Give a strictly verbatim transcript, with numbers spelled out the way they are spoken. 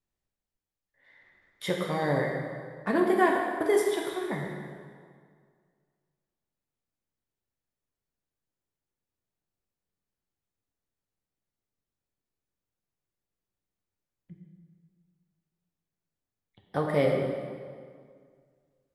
Jakar. I don't think I, what is Jakar? Okay.